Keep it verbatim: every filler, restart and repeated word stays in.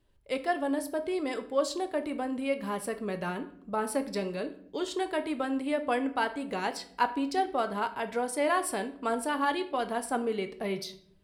एकर वनस्पतिमे उपोष्णकटिबंधीय घासक मैदान, बाँसक जङ्गल, उष्णकटिबंधीय पर्णपाती गाछ आ पिचर पौधा आ ड्रोसेरा सन मांसाहारी पौधा सम्मिलित अछि।